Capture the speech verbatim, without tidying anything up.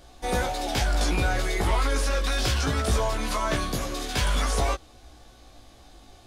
Tonight we gonna set the streets on fire.